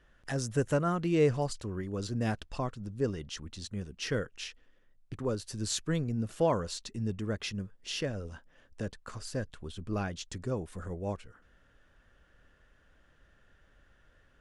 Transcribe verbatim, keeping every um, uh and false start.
As the Thénardier hostelry was in that part of the village which is near the church, it was to the spring in the forest in the direction of Chelles that Cosette was obliged to go for her water.